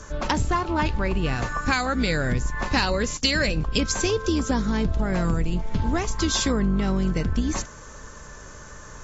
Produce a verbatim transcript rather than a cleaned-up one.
a satellite radio, power mirrors, power steering. If safety is a high priority, rest assured knowing that these